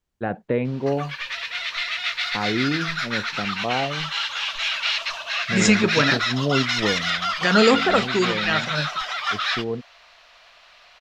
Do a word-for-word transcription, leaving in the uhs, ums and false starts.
La tengo ahí en stand-by. Me Dicen que buena. Es muy buena. ¿Ganó el Oscar o estuvo nominada? Estuvo